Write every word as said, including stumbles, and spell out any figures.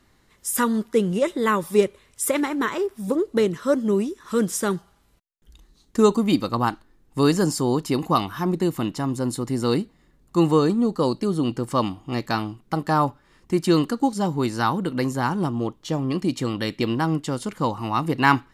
Song tình nghĩa Lào Việt sẽ mãi mãi vững bền hơn núi, hơn sông. Thưa quý vị và các bạn, với dân số chiếm khoảng hai mươi tư phần trăm dân số thế giới, cùng với nhu cầu tiêu dùng thực phẩm ngày càng tăng cao, thị trường các quốc gia Hồi giáo được đánh giá là một trong những thị trường đầy tiềm năng cho xuất khẩu hàng hóa Việt Nam.